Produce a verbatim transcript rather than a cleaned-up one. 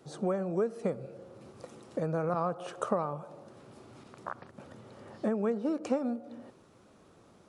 went with him and a large crowd. And when he came